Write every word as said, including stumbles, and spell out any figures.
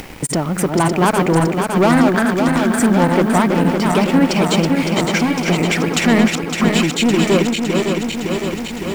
The dogs of Black Labrador ran after Hudson Walker barking to get her attention and tried to get her to return, which she duly did.